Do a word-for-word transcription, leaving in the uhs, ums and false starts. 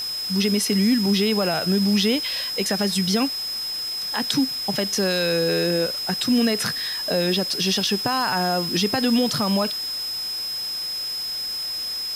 bouger mes cellules, bouger, voilà, me bouger et que ça fasse du bien à tout, en fait, euh, à tout mon être. Euh, je cherche pas à, j'ai pas de montre, hein, moi.